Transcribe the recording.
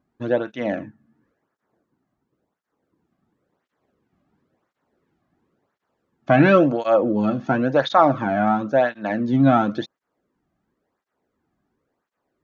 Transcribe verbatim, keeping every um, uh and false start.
他家的店反正我我反正在上海啊，在南京啊，这